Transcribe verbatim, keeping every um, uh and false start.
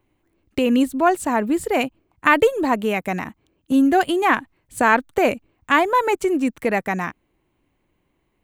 Tennis ᱵᱚᱞ service ᱨᱮ ᱟᱹᱰᱤᱧ ᱵᱷᱟᱜᱮ ᱟᱠᱟᱱᱟ ᱾ ᱤᱧ ᱫᱚ ᱤᱧᱟᱹᱜ ᱥᱟᱨᱵᱷ ᱛᱮ ᱟᱭᱢᱟ ᱢᱮᱪᱤᱧ ᱡᱤᱛᱠᱟᱹᱨ ᱟᱠᱟᱱᱟ ᱾